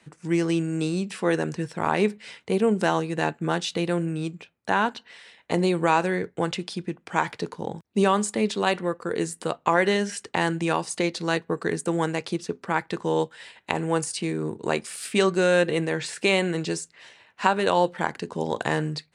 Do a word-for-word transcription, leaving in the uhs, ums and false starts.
really need for them to thrive. They don't value that much. They don't need that. And they rather want to keep it practical. The onstage lightworker is the artist, and the offstage lightworker is the one that keeps it practical and wants to like feel good in their skin and just have it all practical and